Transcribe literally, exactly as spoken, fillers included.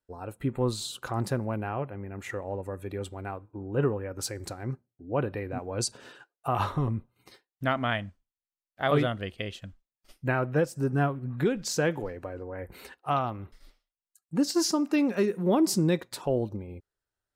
a lot of people's content went out. I mean, I'm sure all of our videos went out literally at the same time. What a day that was. Um, Not mine. I was oh, on vacation. Now that's the now good segue, by the way. Um, this is something I, once Nick told me